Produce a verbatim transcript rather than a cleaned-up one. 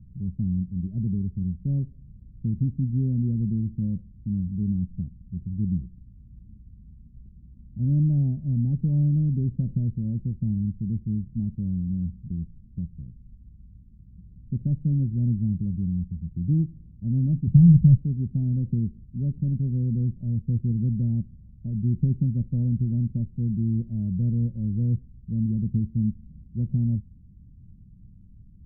were found in the other data set as well. So T C G A and the other data set, you know, they matched up, which is good news. And then uh, uh, microRNA-based peptides were also found. So this is microRNA-based clusters. So clustering is one example of the analysis that we do. And then once you find the clusters, you find, okay, what clinical variables are associated with that? Uh, do patients that fall into one cluster do uh, better or worse than the other patients? What kind of